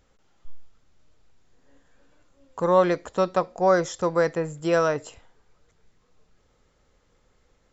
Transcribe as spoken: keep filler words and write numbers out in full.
кролик кто такой чтобы это сделать